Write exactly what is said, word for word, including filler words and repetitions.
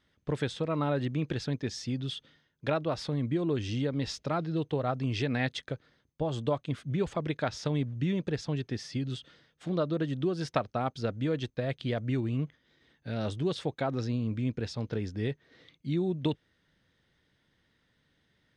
professora na área de bioimpressão em tecidos, graduação em biologia, mestrado e doutorado em genética, pós-doc em biofabricação e bioimpressão de tecidos, fundadora de duas startups, a BioEdTech e a BioIn, as duas focadas em bioimpressão três D, e o doutor